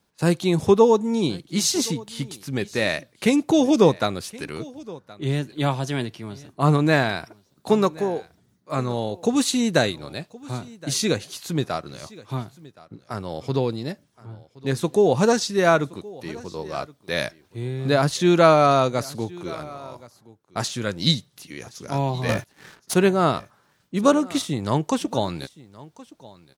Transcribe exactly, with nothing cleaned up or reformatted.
最近歩道に石引き詰めて健康歩道ってあの知ってる？えいや初めて聞きました。あのねこんなこうあの拳台のね、はい、石が引き詰めてあるのよ、はい、あの歩道にね、はい、でそこを裸足で歩くっていう歩道があって、で足裏がすごくあの足裏にいいっていうやつがあって、あ、はい、それが茨城市に何か所かあんねん。